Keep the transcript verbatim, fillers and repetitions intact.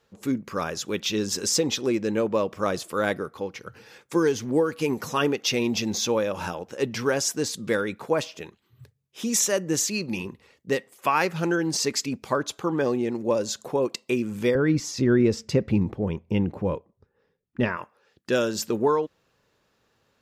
Food Prize, which is essentially the Nobel Prize for Agriculture, for his work in climate change and soil health, addressed this very question. He said this evening that five hundred sixty parts per million was, quote, a very serious tipping point, end quote. Now, does the world